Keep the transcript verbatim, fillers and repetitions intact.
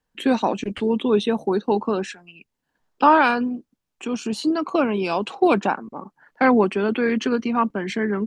最好去多做一些回头客的生意。当然就是新的客人也要拓展嘛，但是我觉得对于这个地方本身人